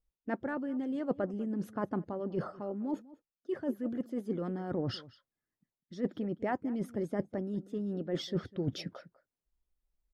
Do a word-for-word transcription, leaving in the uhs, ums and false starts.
Направо и налево по длинным скатам пологих холмов тихо зыблется зеленая рожь. Жидкими пятнами скользят по ней тени небольших тучек.